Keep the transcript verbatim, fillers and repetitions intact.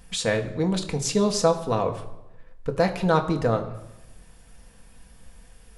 said we must conceal self-love, but that cannot be done.